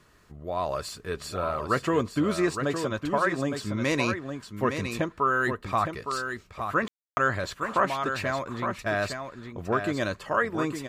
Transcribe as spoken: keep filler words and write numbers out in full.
Wallace. It's Wallace. Uh, Retro it's, Enthusiast uh, makes Retro an Atari Lynx Mini Atari Lynx for Mini contemporary for pockets. Contemporary pockets. French Modder has French crushed Modder the challenging crushed task the challenging of working an Atari Lynx